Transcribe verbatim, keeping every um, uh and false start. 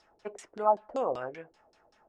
exploatör